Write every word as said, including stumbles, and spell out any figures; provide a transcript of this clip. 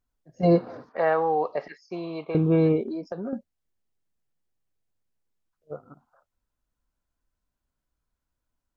जैसे अ, वो SSC, railway ये सब ना। हाँ।